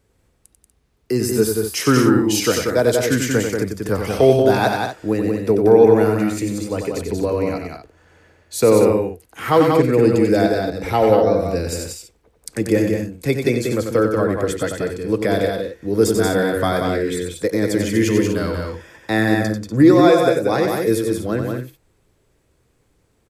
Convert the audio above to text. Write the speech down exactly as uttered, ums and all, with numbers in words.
is the true strength. That is true strength, to, to hold that when the world around you seems like it's blowing up. So how you can really do that and the power of this, again, take things from a third-party perspective. Look at it. Will this matter in five years? The answer is usually no. And realize that life is, is one